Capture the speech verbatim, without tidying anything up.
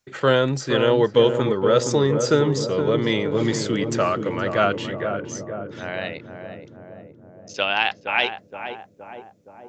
friends, you know, we're both in the wrestling sim, so let me let me sweet talk them. I got you guys. All right. All right. All right. So I I I